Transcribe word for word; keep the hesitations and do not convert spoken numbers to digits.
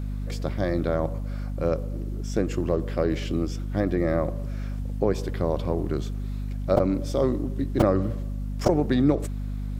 to hand out uh, central locations, handing out Oyster card holders. Um, so, you know, probably not